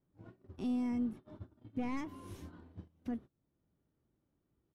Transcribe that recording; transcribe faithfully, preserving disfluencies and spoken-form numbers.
and Beth